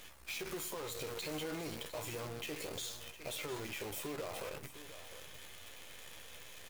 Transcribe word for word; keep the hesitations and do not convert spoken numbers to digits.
She prefers the tender meat of young chickens as her ritual food offering.